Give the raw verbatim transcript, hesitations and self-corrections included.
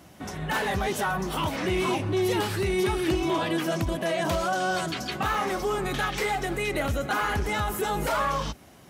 Đã lại mấy trăm học đi, học đi. Trước, khi trước khi mọi điều dần tồi tệ hơn, bao niềm vui người ta biết đến thi đều giờ tan theo sương gió.